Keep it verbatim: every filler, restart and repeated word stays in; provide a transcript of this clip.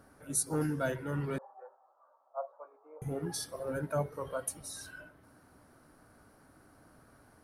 is owned by non-residents as holiday homes or rental properties.